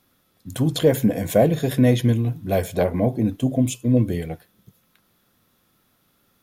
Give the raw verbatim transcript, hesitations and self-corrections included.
Doeltreffende en veilige geneesmiddelen blijven daarom ook in de toekomst onontbeerlijk.